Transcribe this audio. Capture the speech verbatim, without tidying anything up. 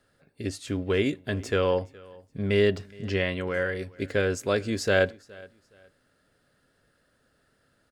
is to wait until mid-January because, like you said,